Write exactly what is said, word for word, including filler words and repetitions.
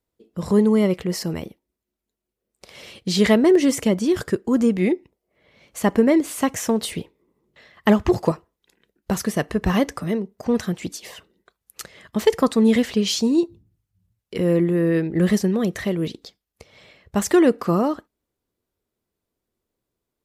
renouer avec le sommeil. J'irais même jusqu'à dire qu'au début, ça peut même s'accentuer. Alors pourquoi ? Parce que ça peut paraître quand même contre-intuitif. En fait, quand on y réfléchit, euh, le, le raisonnement est très logique. Parce que le corps